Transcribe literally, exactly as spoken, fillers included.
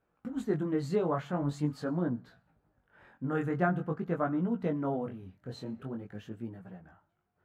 pus de Dumnezeu așa un simțământ. Noi vedeam după câteva minute nori că se întunecă și vine vremea.